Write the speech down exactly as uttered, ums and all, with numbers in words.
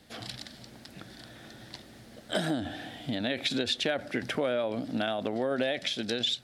In Exodus chapter twelve, now the word Exodus